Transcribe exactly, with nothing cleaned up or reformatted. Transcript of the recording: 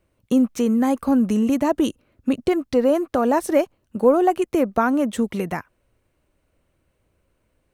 ᱤᱧ ᱪᱮᱱᱱᱟᱭ ᱠᱷᱚᱱ ᱫᱤᱞᱞᱤ ᱫᱷᱟᱹᱵᱤᱡ ᱢᱤᱫᱴᱟᱝ ᱴᱨᱮᱱ ᱛᱚᱞᱟᱥ ᱨᱮ ᱜᱚᱲᱚ ᱞᱟᱹᱜᱤᱫ ᱛᱮ ᱵᱟᱝᱼᱮ ᱡᱷᱩᱸᱠ ᱞᱮᱫᱟ ᱾